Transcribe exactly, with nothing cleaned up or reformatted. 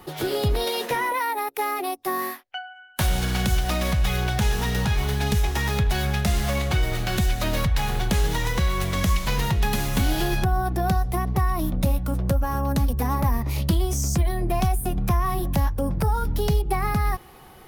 君から抱かれたキーボードを叩いて言葉を投げたら一瞬で世界が動き出